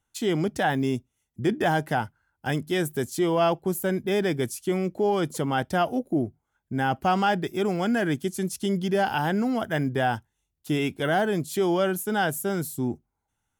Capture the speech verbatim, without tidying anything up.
kashe mutane. Duk da haka, an ƙiyasta cewa kusan ɗaya daga cikin kowace mata uku na fama da irin wannan rikicin cikin gida a hannun waɗanda ke iƙirarin cewa suna son su